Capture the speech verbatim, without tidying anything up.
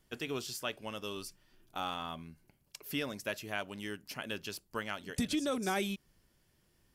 I think it was just like one of those um, feelings that you have when you're trying to just bring out your Did innocence. You know naive?